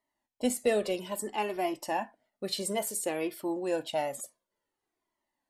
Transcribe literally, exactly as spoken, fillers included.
This building has an elevator which is necessary for wheelchairs.